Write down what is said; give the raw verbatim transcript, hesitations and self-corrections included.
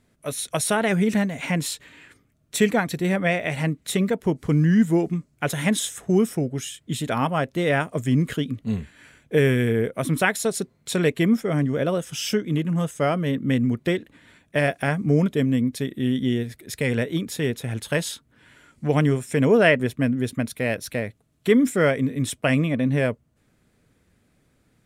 Og, og så er der jo hele hans tilgang til det her med, at han tænker på, på nye våben. Altså hans hovedfokus i sit arbejde, det er at vinde krigen. Mm. Øh, og som sagt, så, så, så gennemfører han jo allerede forsøg i nitten fyrre med, med en model af, af månedæmningen til, i, i skala en til halvtreds, hvor han jo finder ud af, at hvis man, hvis man skal, skal gennemføre en, en sprængning af den her